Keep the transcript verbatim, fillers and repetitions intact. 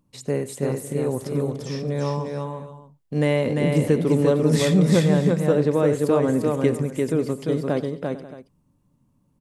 işte siyasi ortamı düşünüyor, ne, ne vize durumlarını düşünüyor. Yani biz acaba istiyor, hani biz gezmek istiyoruz, okey belki belki.